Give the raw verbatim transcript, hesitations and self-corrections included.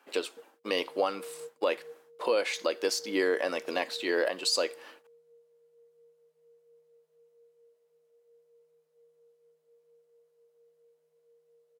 just make one like push like this year and like the next year and just like